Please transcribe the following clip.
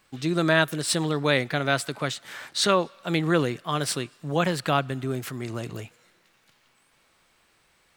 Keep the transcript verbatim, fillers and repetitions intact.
Do the math in a similar way and kind of ask the question. So, I mean, really, honestly, what has God been doing for me lately?